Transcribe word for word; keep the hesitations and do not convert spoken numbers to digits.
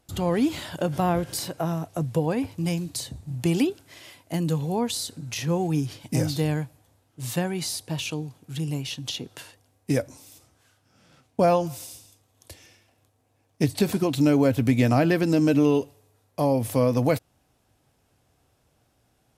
Story about uh, a boy named Billy and the horse Joey and yes. their very special relationship. Yeah. Well, it's difficult to know where to begin. I live in the middle of uh, the west.